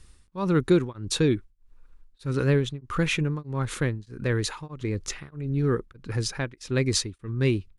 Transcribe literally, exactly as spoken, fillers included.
rather a good one too, so that there is an impression among my friends that there is hardly a town in Europe that has had its legacy from me.